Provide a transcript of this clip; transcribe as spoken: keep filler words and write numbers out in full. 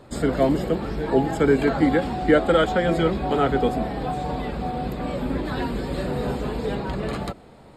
Sır kalmıştım. Oldukça lezzetliydi. Fiyatları aşağı yazıyorum. Bana afiyet olsun.